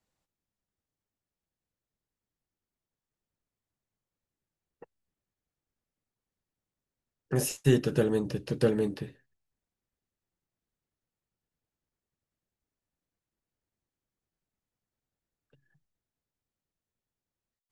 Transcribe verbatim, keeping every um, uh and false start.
Sí, totalmente, totalmente.